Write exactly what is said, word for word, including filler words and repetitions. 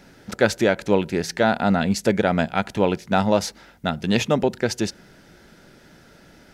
Podcasty Aktuality bodka es ká a na Instagrame Aktuality na hlas. Na dnešnom podcaste